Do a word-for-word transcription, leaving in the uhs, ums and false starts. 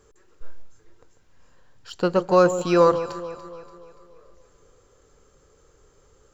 что такое фьорд